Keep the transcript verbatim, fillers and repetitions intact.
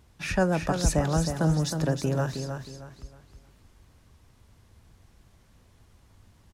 Xarxa de parcel·les demostratives.